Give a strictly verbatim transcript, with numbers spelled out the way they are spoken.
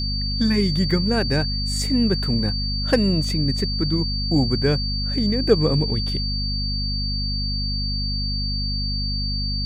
ꯂꯩꯒꯤ ꯒꯝꯂꯥꯗ ꯁꯤꯟꯕ ꯊꯨꯡꯅ ꯍꯟꯁꯤꯡꯅ ꯆꯠꯄꯗꯨ ꯎꯕꯗ ꯍꯩꯅꯗꯕ ꯑꯃ ꯑꯣꯏꯈꯤ꯫